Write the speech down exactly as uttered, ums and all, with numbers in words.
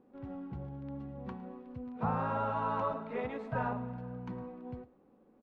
How can you stop